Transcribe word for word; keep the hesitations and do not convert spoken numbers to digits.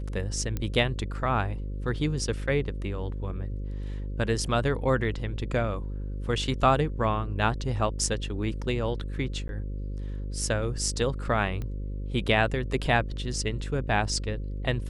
this and began to cry, for he was afraid of the old woman. But his mother ordered him to go, for she thought it wrong not to help such a weakly old creature. So, still crying, he gathered the cabbages into a basket and